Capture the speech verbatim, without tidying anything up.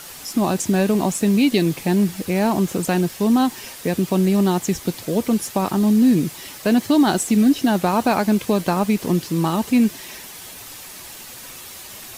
es nur als Meldung aus den Medien kennen. Er und seine Firma werden von Neonazis bedroht, und zwar anonym. Seine Firma ist die Münchner Werbeagentur David und Martin.